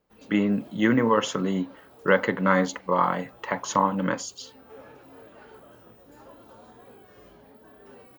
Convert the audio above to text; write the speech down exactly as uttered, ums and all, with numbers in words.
been universally recognized by taxonomists.